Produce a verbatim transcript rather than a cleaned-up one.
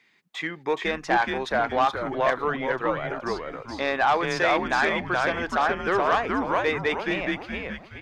two bookend tackles can block whoever you throw at us. And I would say ninety percent of the time, they're right. They, they can.